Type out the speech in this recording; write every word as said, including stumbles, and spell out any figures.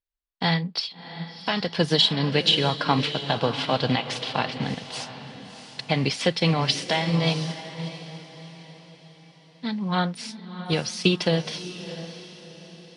And find a position in which you are comfortable for the next five minutes. Can be sitting or standing. And once you're seated,